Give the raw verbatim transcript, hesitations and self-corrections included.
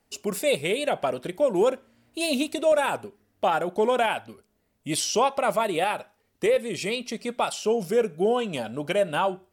por Ferreira para o tricolor e Henrique Dourado para o colorado. E só para variar, teve gente que passou vergonha no Grenal